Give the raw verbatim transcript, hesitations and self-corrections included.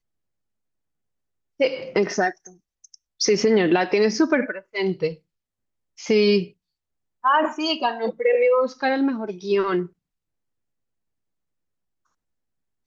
Sí, exacto. Sí, señor, la tiene súper presente. Sí. Ah, sí, ganó el premio Oscar al mejor guión.